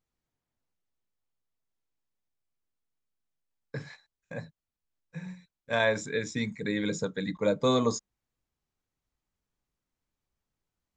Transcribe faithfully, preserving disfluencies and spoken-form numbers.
Ah, es, es increíble esa película. Todos los